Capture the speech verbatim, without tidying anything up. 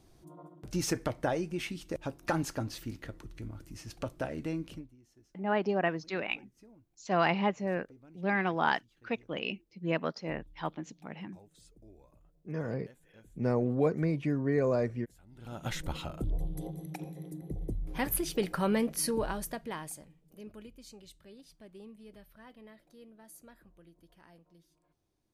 Diese Parteigeschichte hat ganz, ganz viel kaputt gemacht, dieses Parteidenken. Dieses no idea what I was doing. So I had to learn a lot quickly to be able to help and support him. All right. Now, what made you realize you... Sandra Aschbacher. Herzlich willkommen zu Aus der Blase, dem politischen Gespräch, bei dem wir der Frage nachgehen, was machen Politiker eigentlich?